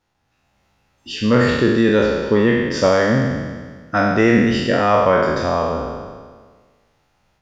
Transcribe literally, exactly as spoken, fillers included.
Ich möchte dir das Projekt zeigen, an dem ich gearbeitet habe.